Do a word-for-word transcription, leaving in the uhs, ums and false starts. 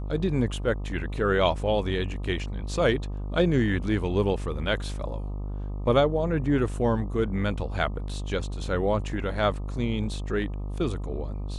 I didn't expect you to carry off all the education in sight. I knew you'd leave a little for the next fellow. But I wanted you to form good mental habits, just as I want you to have clean, straight, physical ones.